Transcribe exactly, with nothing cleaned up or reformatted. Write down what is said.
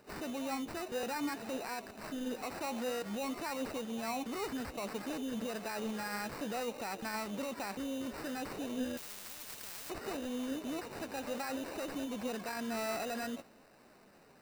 potrzebujące. W ramach tej akcji osoby błąkały się w nią w różny sposób. Jedni dziergali na szydełkach, na drutach i przynosili. Jeszcze inni już przekazywali wcześniej wydziergane elementy.